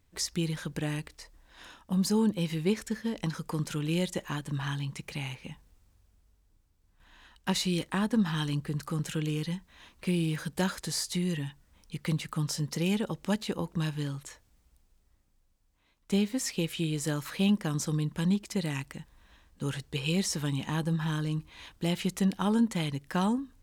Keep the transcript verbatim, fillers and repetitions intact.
buikspieren gebruikt om zo een evenwichtige en gecontroleerde ademhaling te krijgen. Als je je ademhaling kunt controleren, kun je je gedachten sturen. Je kunt je concentreren op wat je ook maar wilt. Tevens geef je jezelf geen kans om in paniek te raken. Door het beheersen van je ademhaling blijf je ten allen tijde kalm